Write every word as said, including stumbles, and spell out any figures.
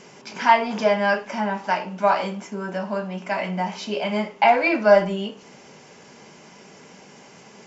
Kylie Jenner kind of like brought into the whole makeup industry and then everybody